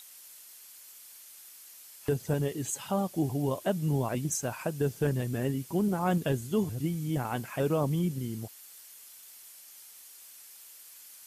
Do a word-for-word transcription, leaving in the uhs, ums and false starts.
حدثنا إسحاق هو ابن عيسى حدثنا مالك عن الزهري عن حرام بن